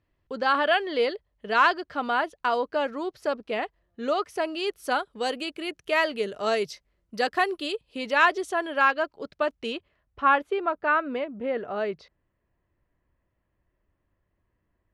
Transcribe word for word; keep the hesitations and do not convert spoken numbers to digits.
उदाहरण लेल राग खमाज आ ओकर रूपसबकेँ लोक सङ्गीतसँ वर्गीकृत कयल गेल अछि जखन कि हिजाज़ सन रागक उत्पत्ति फारसी मकाममे भेल अछि।